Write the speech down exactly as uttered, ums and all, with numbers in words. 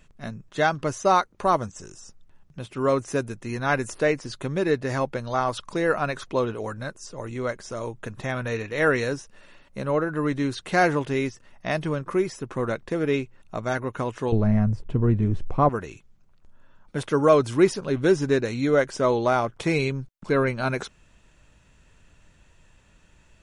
and Champasak provinces. Mister Rhodes said that the United States is committed to helping Laos clear unexploded ordnance, or U X O, contaminated areas in order to reduce casualties and to increase the productivity of agricultural lands to reduce poverty. Mister Rhodes recently visited a U X O Lao team clearing unexploded